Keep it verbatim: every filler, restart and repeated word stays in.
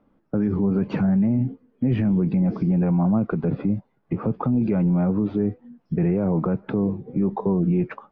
Abihuza cyane n'ijambo rya nyakwigendera Muammar Gaddafi rifatwa nk'irya nyuma yavuze mbere yaho gato y'uko yicwa